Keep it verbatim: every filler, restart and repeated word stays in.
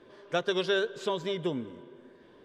dlatego że są z niej dumni.